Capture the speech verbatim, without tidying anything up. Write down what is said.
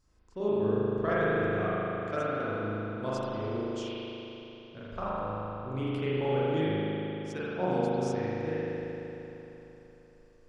Clover privately thought Cousin Ellen must be a witch, and Papa, when he came home at noon, said almost the same thing.